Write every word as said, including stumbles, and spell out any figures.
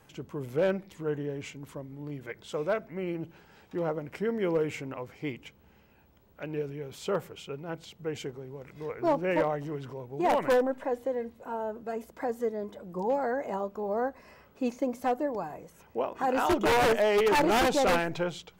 to prevent radiation from leaving. So that means you have an accumulation of heat near the Earth's surface, and that's basically what well, they argue is global yeah, warming. Yeah, former President, uh, Vice President Gore, Al Gore, he thinks otherwise. Well, Al Gore, A, is not a scientist.